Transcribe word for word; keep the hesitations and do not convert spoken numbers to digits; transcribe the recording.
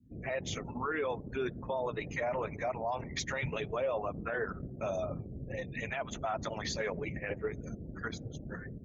had some real good quality cattle and got along extremely well up there. Uh, and, and that was about the only sale we had during the Christmas break.